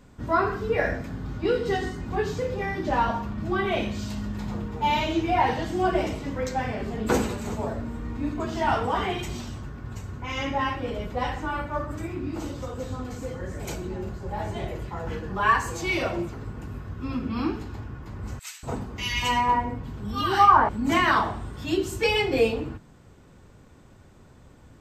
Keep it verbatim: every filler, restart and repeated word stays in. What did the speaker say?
From here, you just push the carriage out one inch. And you, yeah, just one inch. Just break back in. You push it out one inch and back in. If that's not appropriate for you, you just focus on the sit and stand. So that's it. Last two. Mm-hmm. And one. Now, keep standing.